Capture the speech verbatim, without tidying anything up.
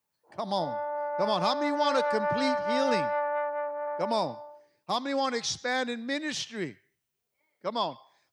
Come on. Come on. How many want a complete healing? Come on. How many want to expand in ministry? Come on.